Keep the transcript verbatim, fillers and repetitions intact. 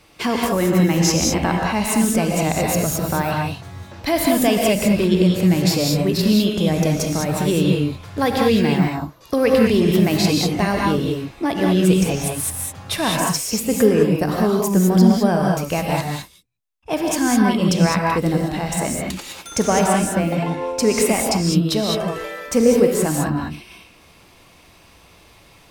Helpful information about personal data at Spotify. Personal data can be information which uniquely identifies you, like your email, or it can be information about you, like your music tastes. Trust is the glue that holds the modern world together. Every time we interact with another person, to buy something, to accept a new job, to live with someone,